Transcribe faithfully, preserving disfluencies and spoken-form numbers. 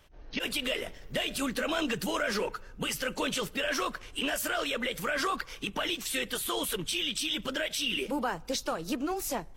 Тетя Галя, дайте ультраманго творожок. Быстро кончил в пирожок, и насрал я, блядь, в рожок, и полить все это соусом чили-чили-подрочили. Буба, ты что, ебнулся?